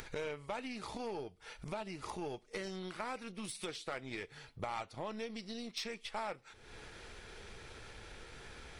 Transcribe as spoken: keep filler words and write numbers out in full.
ولی خب ولی خب انقدر دوست داشتنیه، بعدها نمیدونین چه کرد.